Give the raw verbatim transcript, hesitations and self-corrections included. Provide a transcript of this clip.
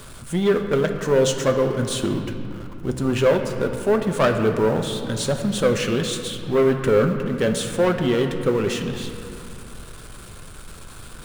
Fierce electoral struggle ensued, with the result that forty-five liberals and seven socialists were returned against forty-eight coalitionists.